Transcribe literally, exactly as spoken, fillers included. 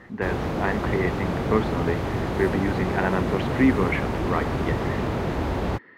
that I'm creating personally will be using Elementor's free version right here.